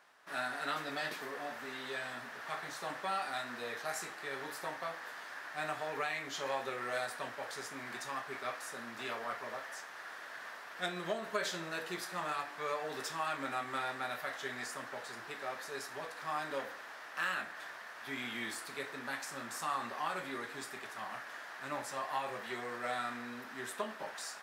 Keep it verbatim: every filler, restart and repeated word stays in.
Uh, and I'm the mentor of the, uh, the Puckin Stomper and the classic uh, wood stomper, and a whole range of other uh, stomp boxes and guitar pickups and D I Y products. And one question that keeps coming up uh, all the time when I'm uh, manufacturing these stomp boxes and pickups is, what kind of amp do you use to get the maximum sound out of your acoustic guitar and also out of your, um, your stomp box?